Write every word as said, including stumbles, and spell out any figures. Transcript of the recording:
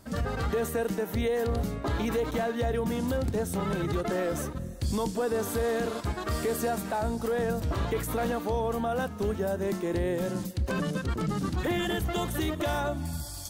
de serte fiel y de que al diario mi mente es una idiotez. No puede ser que seas tan cruel, qué extraña forma la tuya de querer. Eres tóxica,